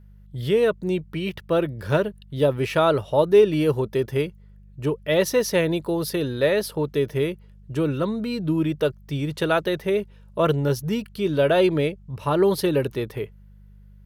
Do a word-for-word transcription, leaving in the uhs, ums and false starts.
ये अपनी पीठ पर घर या विशाल हौदे लिए होते थे, जो ऐसे सैनिकों से लैस होते थे जो लंबी दूरी तक तीर चलाते थे और नज़दीक की लड़ाई में भालों से लड़ते थे।